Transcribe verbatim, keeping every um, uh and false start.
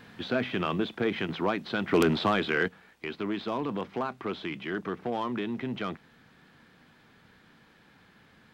Recession on this patient's right central incisor is the result of a flap procedure performed in conjunction.